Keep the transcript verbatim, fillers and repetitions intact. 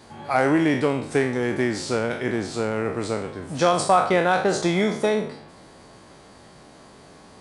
I really don't think it is, uh, it is uh, representative. John Sfakianakis, do you think